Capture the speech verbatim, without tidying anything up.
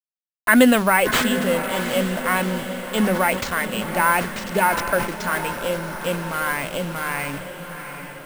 I'm in the right season, and, and I'm in the right timing. God, God's perfect timing in in my in my